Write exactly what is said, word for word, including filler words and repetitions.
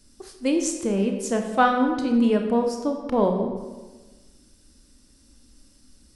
These states are found in the Apostle Paul.